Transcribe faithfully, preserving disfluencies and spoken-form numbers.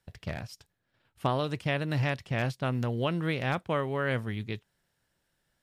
Cast. Follow the Cat in the Hat Cast on the Wondery app or wherever you get